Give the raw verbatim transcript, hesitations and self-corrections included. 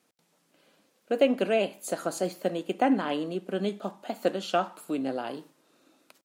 Roedd e'n grêt achos aethon ni gyda nain i brynu popeth yn y siop fwy neu lai.